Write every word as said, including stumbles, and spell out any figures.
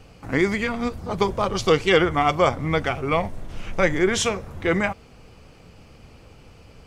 ίδιο θα το πάρω στο χέρι να δω αν είναι καλό. Θα γυρίσω και μια